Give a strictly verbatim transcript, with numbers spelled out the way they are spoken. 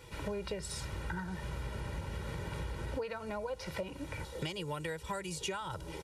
we just, uh, we don't know what to think. Many wonder if Hardy's job